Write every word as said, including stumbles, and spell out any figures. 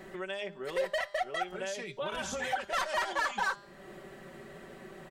Renee? Really? Really, Renee? What is she? What is she?